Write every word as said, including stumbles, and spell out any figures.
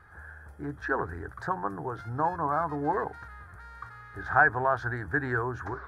The agility of Tillman was known around the world. His high-velocity videos were